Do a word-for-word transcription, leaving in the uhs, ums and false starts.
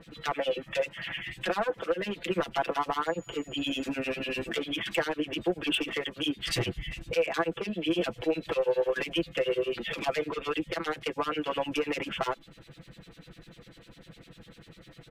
Tra l'altro lei prima parlava anche di, degli scavi di pubblici servizi e anche lì appunto le ditte insomma, vengono richiamate quando non viene rifatto.